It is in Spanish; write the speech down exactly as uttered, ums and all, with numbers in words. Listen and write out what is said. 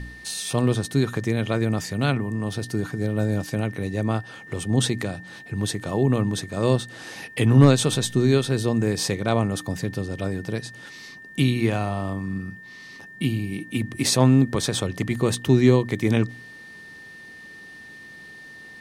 son los estudios que tiene Radio Nacional, unos estudios que tiene Radio Nacional que le llama los Música, el Música uno, el Música dos. En uno de esos estudios es donde se graban los conciertos de Radio tres. Y, um, y, y, y son, pues eso, el típico estudio que tiene el